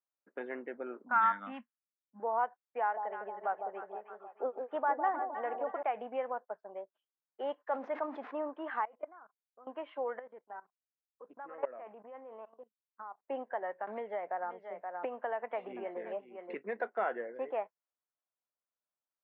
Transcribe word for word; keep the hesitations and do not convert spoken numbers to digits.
Presentable काफी बहुत प्यार करेंगे इस बात को देखिए। उसके बाद ना लड़कियों को टेडी बियर बहुत पसंद है। एक कम से कम जितनी उनकी हाइट है ना, उनके शोल्डर जितना, उतना बड़ा टेडी बियर ले लेंगे। हाँ, पिंक कलर का मिल जाएगा आराम से, पिंक कलर का टेडी बियर लेंगे। कितने तक का आ जाएगा? ठीक है,